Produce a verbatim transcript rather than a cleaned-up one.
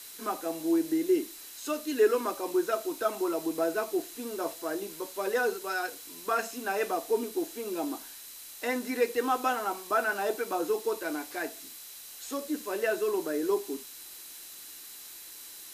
makambo ebele soki lelo makambo eza kotambola boye baza kofinga fali fali basi na ye bakomi kofingama indirectement bana na bana na ye pe bazokota na kati soki fali azoloba eloko